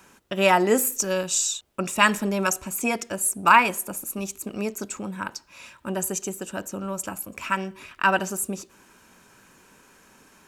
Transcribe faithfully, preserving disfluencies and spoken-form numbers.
realistisch und fern von dem, was passiert ist, weiß, dass es nichts mit mir zu tun hat und dass ich die Situation loslassen kann, aber dass es mich